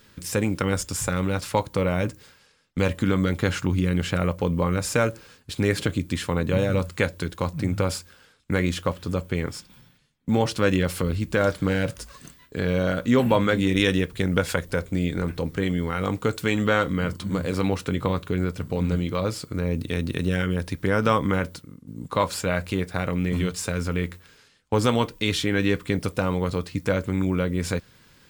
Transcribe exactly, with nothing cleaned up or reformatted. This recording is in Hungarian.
Szerintem ezt a számlát faktoráld, mert különben cashflow hiányos állapotban leszel, és nézd, csak itt is van egy ajánlat, kettőt kattintasz, meg is kaptad a pénzt. Most vegyél föl hitelt, mert e, jobban megéri egyébként befektetni, nem tudom, prémium államkötvénybe, mert ez a mostani kamatkörnyezetre pont nem igaz, de egy, egy, egy elméleti példa, mert kapsz rá két, három, négy, öt százalék hozamot, és én egyébként a támogatott hitelt meg nulla egész egy